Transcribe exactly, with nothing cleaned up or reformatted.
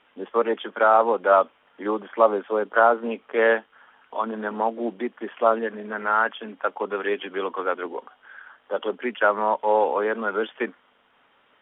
Stvoreći pravo da ljudi slave svoje praznike, oni ne mogu biti slavljeni na način tako da vrijeđi bilo koga drugoga. Dakle, pričamo o, o jednoj vrsti